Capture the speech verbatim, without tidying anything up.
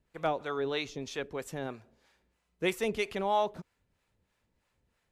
about their relationship with him. They think it can all come